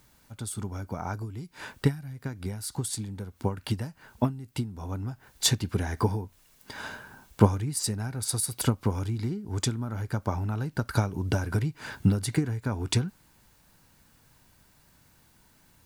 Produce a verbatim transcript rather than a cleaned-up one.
सुरु भएको आगोले त्यहाँ रहेका ग्यासको सिलिन्डर पड्किँदा अन्य तीन भवनमा क्षति पुर्याएको हो। प्रहरी, सेना र सशस्त्र प्रहरीले होटलमा रहेका पाहुनालाई तत्काल उद्धार गरी नजिकै रहेका होटल